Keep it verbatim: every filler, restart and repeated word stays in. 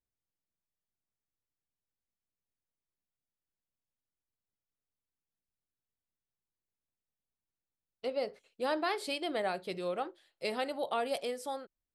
Evet. Yani ben şeyi de merak ediyorum. E, hani bu Arya en son